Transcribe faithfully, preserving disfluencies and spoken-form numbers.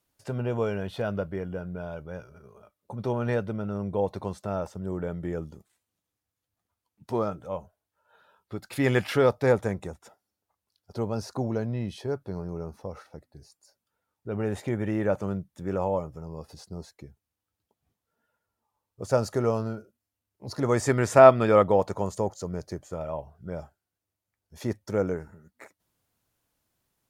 Men det var ju den kända bilden med, jag kommer inte ihåg vad den heter, men en gatukonstnär som gjorde en bild på, en, ja, på ett kvinnligt sköte helt enkelt. Jag tror det var en skola i Nyköping hon gjorde den först faktiskt. Där blev det skriverier att de inte ville ha den för den var för snuskig. Och sen skulle hon, hon skulle vara i Simrishamn och göra gatukonst också med typ så här, ja, med fittor eller